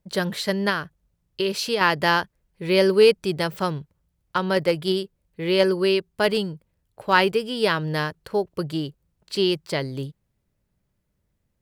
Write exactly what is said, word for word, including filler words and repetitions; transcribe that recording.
ꯖꯪꯁꯟꯅ ꯑꯦꯁꯤꯌꯥꯗ railway ꯇꯤꯟꯅꯐꯝ ꯑꯃꯗꯒꯤ railway ꯄꯔꯤꯡ ꯈ꯭ꯋꯥꯏꯗꯒꯤ ꯌꯥꯝꯅ ꯊꯣꯛꯄꯒꯤ ꯆꯦ ꯆꯜꯂꯤ꯫